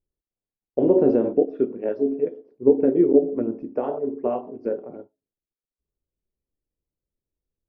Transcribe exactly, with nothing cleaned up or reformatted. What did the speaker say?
Omdat hij zijn bot verbrijzeld heeft, loopt hij nu rond met een titaniumplaat in zijn arm.